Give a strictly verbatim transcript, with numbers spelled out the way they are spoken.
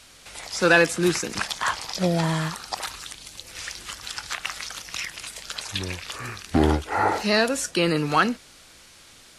so that it's loosened. La. Tear the skin in one